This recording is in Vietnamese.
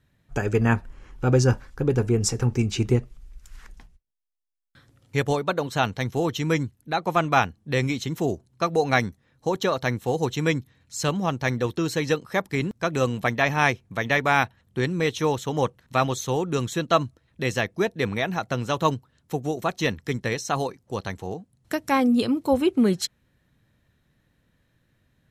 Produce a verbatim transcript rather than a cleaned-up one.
tại Việt Nam. Và bây giờ các biên tập viên sẽ thông tin chi tiết. Hiệp hội Bất động sản Thành phố Hồ Chí Minh đã có văn bản đề nghị chính phủ, các bộ ngành hỗ trợ Thành phố Hồ Chí Minh sớm hoàn thành đầu tư xây dựng khép kín các đường vành đai hai, vành đai ba, tuyến metro số một và một số đường xuyên tâm để giải quyết điểm nghẽn hạ tầng giao thông, phục vụ phát triển kinh tế xã hội của thành phố. Các ca nhiễm covid mười chín